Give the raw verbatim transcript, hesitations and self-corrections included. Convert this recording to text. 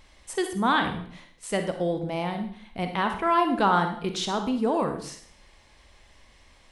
"This is mine," said the old man, "and after I am gone it shall be yours."